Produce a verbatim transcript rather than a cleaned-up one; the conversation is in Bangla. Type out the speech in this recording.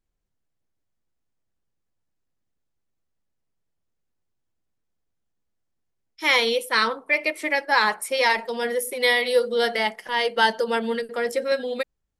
হ্যাঁ, এই সাউন্ড ব্যাকআপ সেটা তো আছেই, আর তোমার যে সিনারিও গুলো দেখায় বা তোমার মনে করো যেভাবে মুভমেন্ট